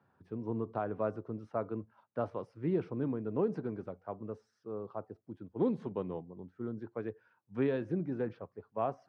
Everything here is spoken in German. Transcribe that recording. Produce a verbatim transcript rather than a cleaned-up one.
Sondern teilweise können Sie sagen, das, was wir schon immer in den neunzigern gesagt haben, das äh, hat jetzt Putin von uns übernommen und fühlen sich quasi, wir sind gesellschaftlich was